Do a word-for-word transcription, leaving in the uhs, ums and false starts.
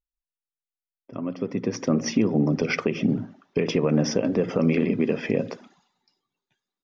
Damit wird die Distanzierung unterstrichen, welche Vanessa in der Familie widerfährt.